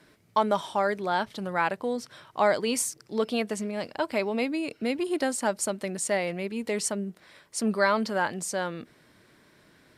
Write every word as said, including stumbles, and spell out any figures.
on the hard left and the radicals are at least looking at this and being like, okay, well, maybe maybe he does have something to say, and maybe there's some some ground to that and some